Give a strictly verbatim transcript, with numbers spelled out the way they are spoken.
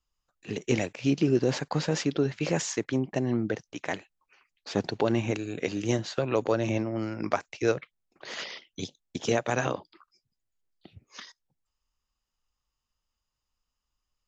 El, el acrílico y todas esas cosas, si tú te fijas, se pintan en vertical. O sea, tú pones el, el lienzo, lo pones en un bastidor y, y queda parado.